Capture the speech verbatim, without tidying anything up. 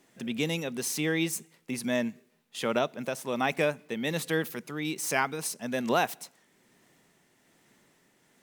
At the beginning of the series, these men showed up in Thessalonica, they ministered for three Sabbaths, and then left.